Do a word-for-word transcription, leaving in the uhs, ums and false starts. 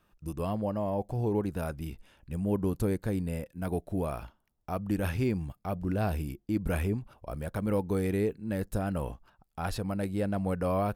thutha wa mwana wao kũhũrwo rithathi nĩ mũndũ ũtoĩkaine na gũkua. Abdirahim Abdullahi Ibrahim wa mĩaka mĩrongo ĩrĩ na ĩtano acemanagia na mwendwa wake